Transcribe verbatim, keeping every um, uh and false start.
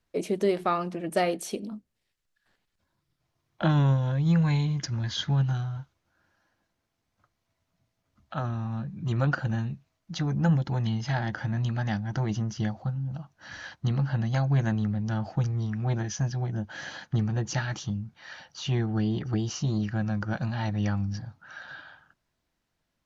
委屈对方就是在一起呢？呃，因为怎么说呢？呃，你们可能就那么多年下来，可能你们两个都已经结婚了，你们可能要为了你们的婚姻，为了甚至为了你们的家庭，去维维系一个那个恩爱的样子。